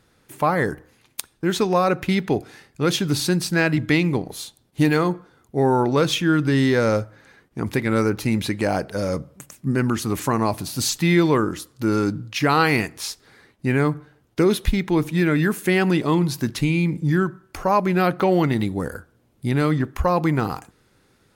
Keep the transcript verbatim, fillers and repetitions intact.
fired. There's a lot of people, unless you're the Cincinnati Bengals, you know, or unless you're the, uh, I'm thinking of other teams that got uh, members of the front office, the Steelers, the Giants, you know, those people, if you know your family owns the team, you're probably not going anywhere. You know, you're probably not.